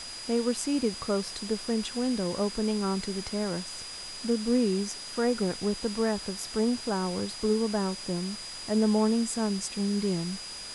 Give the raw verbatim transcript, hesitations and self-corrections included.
They were seated close to the French window opening onto the terrace. The breeze, fragrant with the breath of spring flowers, blew about them, and the morning sun streamed in.